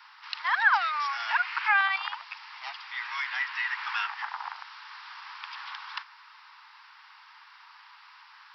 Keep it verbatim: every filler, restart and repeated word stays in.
No, no crying. It has to be a really nice day to come out here.